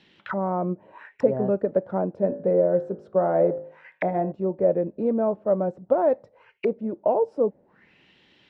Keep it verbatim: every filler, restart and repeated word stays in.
com. Take yes. a look at the content there, subscribe, and you'll get an email from us. But if you also